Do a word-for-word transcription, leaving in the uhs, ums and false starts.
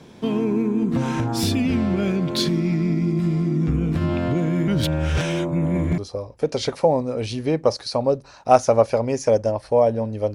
Ça. En fait, à chaque fois, on, j'y vais parce que c'est en mode ah, ça va fermer, c'est la dernière fois, allez, on y va.